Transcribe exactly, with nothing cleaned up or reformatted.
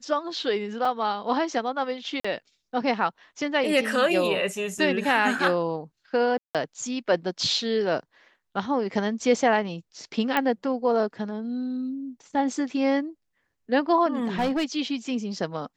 装水，你知道吗？我还想到那边去。OK，好，现在已也可以经有，耶，其对，你实。看啊，有喝的基本的吃了，然后可能接下来你平安的度过了可能三四天，然后过后你还嗯，会继续进行什么？